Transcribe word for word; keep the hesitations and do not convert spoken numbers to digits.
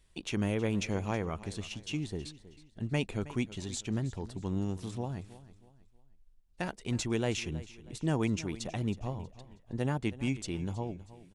Nature may arrange her hierarchies as she chooses, and make her creatures instrumental to one another's life. That interrelation is no injury to any part, and an added beauty in the whole.